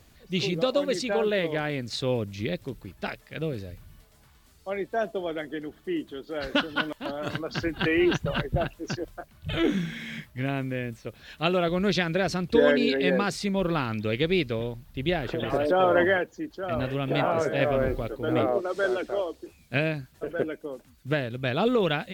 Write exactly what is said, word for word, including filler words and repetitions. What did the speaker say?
Dici, Scusa, da dove si tanto... collega Enzo oggi? Ecco qui, tac, dove sei? Ogni tanto vado anche in ufficio, sai, sono un assenteista. Grande Enzo. Allora, con noi c'è Andrea Santoni Ciao, e Massimo Orlando, hai capito? Ti piace? Ciao, ciao ragazzi, ciao. E naturalmente ciao, Stefano ciao, qua con me. Una bella coppia. Eh? Una bella coppia. Bello, bello. Allora,